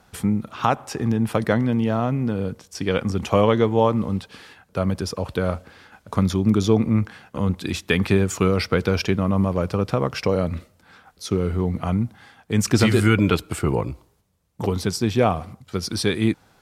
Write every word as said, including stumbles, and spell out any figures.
hat in den vergangenen Jahren. Die Zigaretten sind teurer geworden und damit ist auch der Konsum gesunken. Und ich denke, früher oder später stehen auch noch mal weitere Tabaksteuern zur Erhöhung an. Insgesamt Sie würden das befürworten? Grundsätzlich ja. Das ist ja eh